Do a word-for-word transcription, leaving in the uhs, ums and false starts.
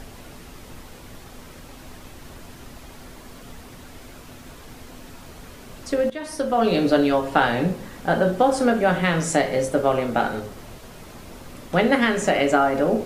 To adjust the volumes on your phone, at the bottom of your handset is the volume button. When the handset is idle,